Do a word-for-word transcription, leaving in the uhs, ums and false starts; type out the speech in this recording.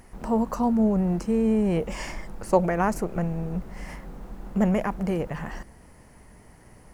เพราะว่าข้อมูลที่ส่งไปล่าสุดมันมันไม่อัปเดตอะค่ะ